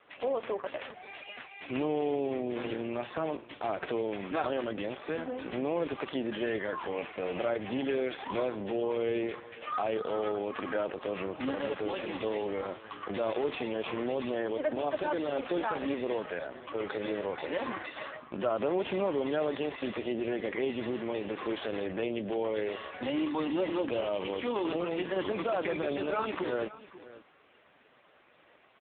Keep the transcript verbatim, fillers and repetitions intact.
О, сколько так? Ну, на самом... А, то да. В моем агентстве, mm-hmm. ну, это такие диджеи, как вот Drive Dealers, Westboy, ай о, вот ребята тоже вот работают очень долго. Да, очень-очень модные. Вот, ну, особенно только в Европе. Только в Европе. Да, да, очень много. У меня в агентстве такие диджеи, как Эдди Вуд, может быть, слышали, Дэнни Бой. Дэнни Бой, ну, ну, да, вот. Ну, да, да, да, да.